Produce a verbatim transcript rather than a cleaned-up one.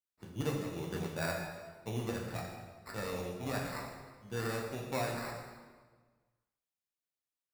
You don't know what to do that. But we're going to cut. So, yes, there are two points.